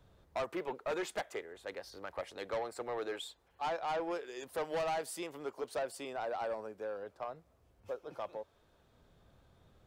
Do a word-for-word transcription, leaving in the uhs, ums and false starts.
Are people, are there spectators, I guess is my question. They're going somewhere where there's... I, I would, from what I've seen, from the clips I've seen, I, I don't think there are a ton, but a couple.